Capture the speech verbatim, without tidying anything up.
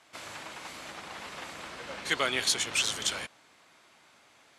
Chyba nie chcę się przyzwyczaić.